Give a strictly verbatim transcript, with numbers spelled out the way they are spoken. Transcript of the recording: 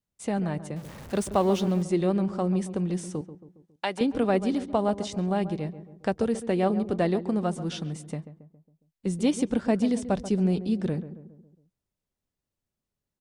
Сионате, расположенном в зеленом холмистом лесу. А день проводили в палаточном лагере, который стоял неподалеку на возвышенности. Здесь и проходили спортивные игры,